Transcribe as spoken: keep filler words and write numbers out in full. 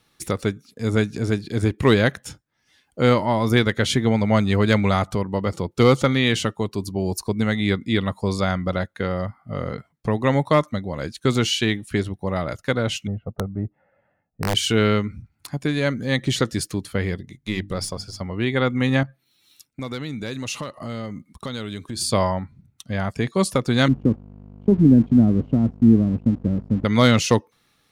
Tehát egy, ez, egy, ez, egy, ez egy projekt. Az érdekessége, mondom, annyi, hogy emulátorba be tudod tölteni, és akkor tudsz bóckodni, meg ír, írnak hozzá emberek programokat, meg van egy közösség, Facebookon rá lehet keresni, stb. És hát egy ilyen, ilyen kis letisztult fehér gép lesz, azt hiszem, a végeredménye. Na de mindegy, most ha, kanyarodjunk vissza a játékhoz, tehát hogy nem sok, sok mindent csinál a srác, nyilván most nem kell, szerintem nagyon sok